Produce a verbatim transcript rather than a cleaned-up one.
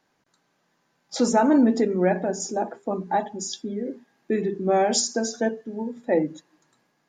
Zusammen mit dem Rapper Slug von Atmosphere bildet Murs das Rap-Duo Fate.